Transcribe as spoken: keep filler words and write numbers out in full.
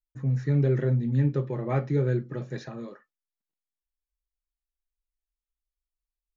en función del rendimiento por vatio del procesador.